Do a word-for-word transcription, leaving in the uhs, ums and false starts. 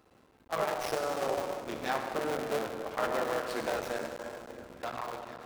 All right, so we've now proved the hardware works or doesn't, done all we can.